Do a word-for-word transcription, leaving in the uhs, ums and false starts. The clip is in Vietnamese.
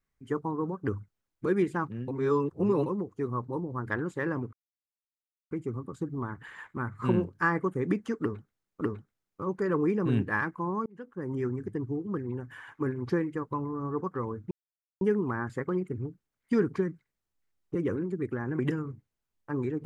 cho con robot được. Bởi vì sao? Ừ. Mỗi, mỗi một trường hợp, mỗi một hoàn cảnh nó sẽ là một cái trường hợp phát sinh mà mà không ừ. ai có thể biết trước được. được. Ok, đồng ý là mình ừ. đã có rất là nhiều những cái tình huống mình mình train cho con robot rồi, nhưng mà sẽ có những tình huống chưa được train, sẽ dẫn đến cái việc là nó bị đơ. Anh nghĩ là